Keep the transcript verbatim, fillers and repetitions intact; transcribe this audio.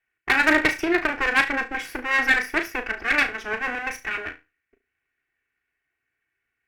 Але вони постійно конкуруватимуть між собою за ресурси і контроль над важливими містами.